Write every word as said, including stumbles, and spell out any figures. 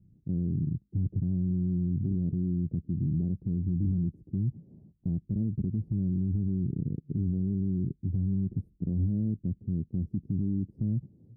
Bulhári taký barokózny, dynamický a práve preto sa nám mužovi zvolili zahraničné strohé, také klasifikujúce